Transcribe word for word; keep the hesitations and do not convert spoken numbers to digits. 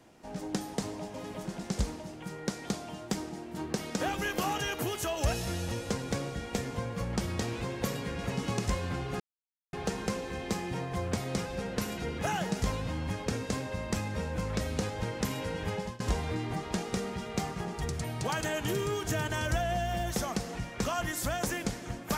When a new generation, God is raising